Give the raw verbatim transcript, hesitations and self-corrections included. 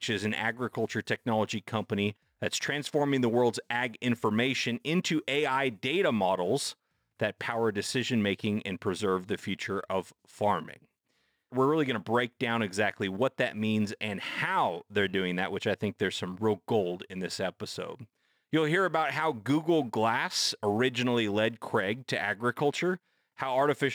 which is an agriculture technology company that's transforming the world's ag information into A I data models that power decision-making and preserve the future of farming. We're really going to break down exactly what that means and how they're doing that, which I think there's some real gold in this episode. You'll hear about how Google Glass originally led Craig to agriculture, how artificial